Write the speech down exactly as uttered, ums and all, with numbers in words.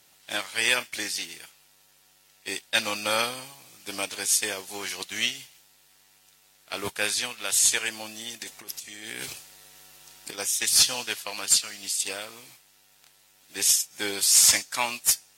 un réel plaisir et un honneur de m'adresser à vous aujourd'hui à l'occasion de la cérémonie de clôture de la session de formation initiale de cinquante